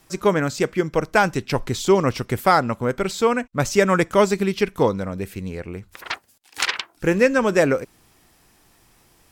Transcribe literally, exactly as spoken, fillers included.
come non sia più importante ciò che sono, ciò che fanno come persone, ma siano le cose che li circondano a definirli. Prendendo a modello